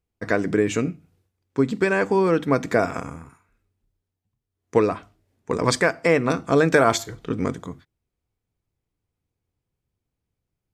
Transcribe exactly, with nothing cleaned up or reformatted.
calibration, που εκεί πέρα έχω ερωτηματικά πολλά. πολλά. Βασικά ένα, αλλά είναι τεράστιο το ερωτηματικό.